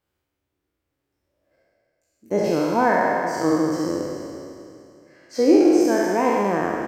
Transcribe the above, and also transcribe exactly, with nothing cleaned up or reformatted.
that your heart is open to. So you can start right now